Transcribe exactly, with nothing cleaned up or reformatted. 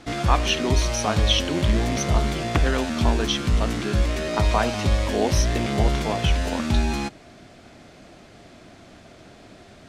Abschluss seines Studiums am Imperial College London arbeitet Gross im Motorsport.